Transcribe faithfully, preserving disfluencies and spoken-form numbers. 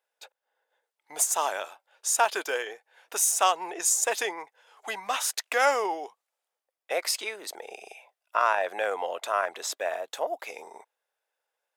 Messiah, Saturday, the sun is setting. We must go. Excuse me, I've no more time to spare talking.